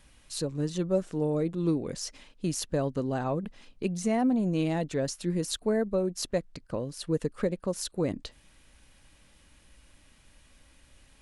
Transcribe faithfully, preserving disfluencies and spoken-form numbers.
Elizabeth Lloyd Lewis, he spelled aloud, examining the address through his square-bowed spectacles with a critical squint.